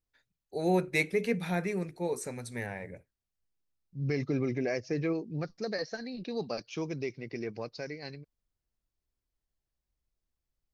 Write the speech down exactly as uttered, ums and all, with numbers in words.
वो देखने के बाद ही उनको समझ में आएगा। बिल्कुल बिल्कुल, ऐसे जो मतलब ऐसा नहीं कि वो बच्चों के देखने के लिए बहुत सारी